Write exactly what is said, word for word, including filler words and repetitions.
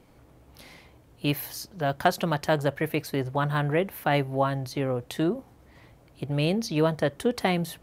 If the customer tags a prefix with one hundred, five one zero two, it means you want a two times